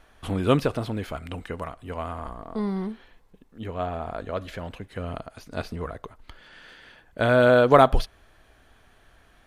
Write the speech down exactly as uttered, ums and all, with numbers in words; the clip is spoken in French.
sont des hommes, certains sont des femmes. Donc euh, voilà, il y aura, mmh. il y aura, il y aura différents trucs à, à ce niveau-là, quoi. Euh, voilà pour.